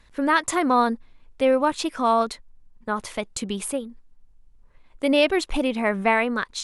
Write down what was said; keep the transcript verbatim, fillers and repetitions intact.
From that time on, they were what she called not fit to be seen. The neighbours pitied her very much,